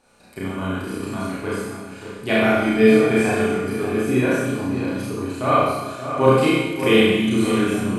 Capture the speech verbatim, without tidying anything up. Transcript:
que normalmente es lo que más me cuesta. Y a partir de eso empezar yo creo que establecidas y combinar mis propios trabajos. Porque, créeme, incluso realizando